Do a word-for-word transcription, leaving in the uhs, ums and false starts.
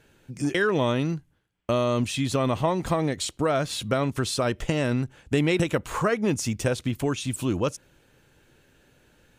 The airline, um, she's on a Hong Kong Express bound for Saipan. They may take a pregnancy test before she flew. What's